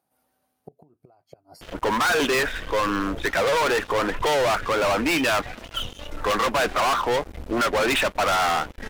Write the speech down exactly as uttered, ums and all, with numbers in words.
con baldes, con secadores, con escobas, con lavandina, con ropa de trabajo, una cuadrilla para